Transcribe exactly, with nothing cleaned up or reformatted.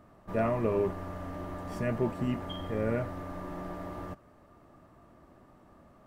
Download. Sample keep. Yeah.